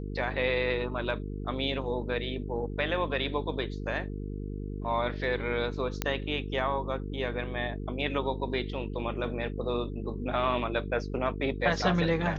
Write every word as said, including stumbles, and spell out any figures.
चाहे मतलब अमीर हो गरीब हो, पहले वो गरीबों को बेचता है और फिर सोचता है कि क्या होगा कि अगर मैं अमीर लोगों को बेचूं तो मतलब मेरे को तो दुगना मतलब दस गुना भी पैसा पैसा आ सकता मिलेगा। है।